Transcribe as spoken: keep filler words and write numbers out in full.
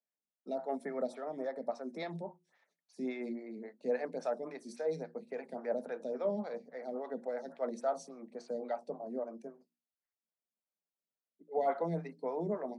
la configuración a medida que pasa el tiempo. Si quieres empezar con dieciséis, después quieres cambiar a treinta y dos, es, es algo que puedes actualizar sin que sea un gasto mayor, ¿entiendes? Igual con el disco duro, lo más